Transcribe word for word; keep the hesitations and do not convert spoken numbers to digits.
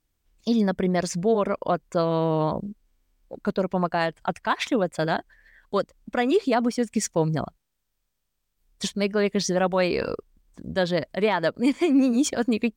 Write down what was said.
или, например, сбор, от, который помогает откашливаться, да, вот, про них я бы все-таки вспомнила. Потому что в моей голове, конечно, зверобой даже рядом не несет никак,